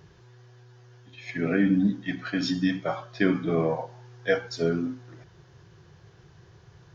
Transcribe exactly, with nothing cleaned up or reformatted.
Il fut réuni et présidé par Theodor Herzl le.